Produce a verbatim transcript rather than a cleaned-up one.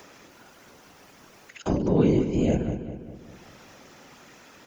алоэ вера.